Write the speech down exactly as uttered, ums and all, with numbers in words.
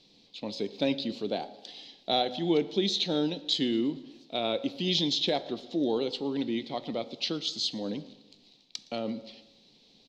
Just want to say thank you for that. Uh, if you would, please turn to uh, Ephesians chapter four. That's where we're going to be talking about the church this morning. Um,